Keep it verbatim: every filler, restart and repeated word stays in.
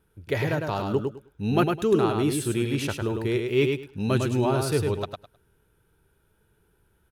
گہرا تعلق مٹّو نامی سریلی شکلوں کے ایک مجموعہ سے ہوتا